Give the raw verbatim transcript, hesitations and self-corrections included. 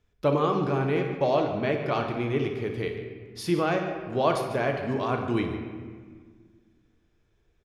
تمام گانے پال میک کارٹنی نے لکھے تھے، سوائے what's that you are doing?